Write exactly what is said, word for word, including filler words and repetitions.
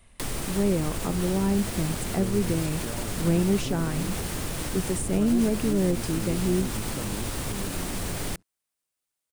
rail on the line fence every day, rain or shine, with the same regularity that he